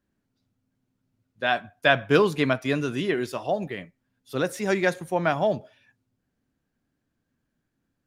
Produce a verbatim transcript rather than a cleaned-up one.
that that Bills game at the end of the year is a home game. So let's see how you guys perform at home.